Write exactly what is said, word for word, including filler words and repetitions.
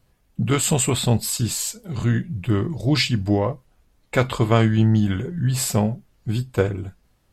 deux cent soixante-six rue de Rougibois, quatre-vingt-huit mille huit cents Vittel